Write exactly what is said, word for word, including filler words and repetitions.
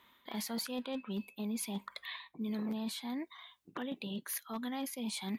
associated with any sect, denomination, politics, organization,